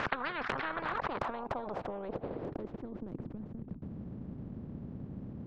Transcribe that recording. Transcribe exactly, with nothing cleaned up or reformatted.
I'm happy trying to tell the story. I still can express it.